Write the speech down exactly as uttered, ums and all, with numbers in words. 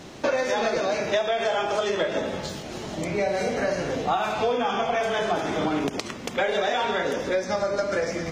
क्या बैठ जा राम तसली बैठ जा मीडिया लगे प्रेस हाँ कोई ना प्रेस प्रेस मार बैठ जाओ भाई आगे बैठ जाओ प्रेस का मतलब प्रेस